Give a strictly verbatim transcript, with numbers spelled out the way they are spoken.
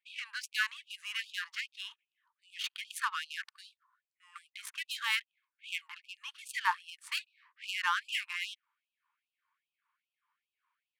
ہندوستانی وزیر خارجہ کی مشکل سوالیات کو نوٹس کے بغیر ہینڈل کرنے کی صلاحیت سے حیران رہ گئے۔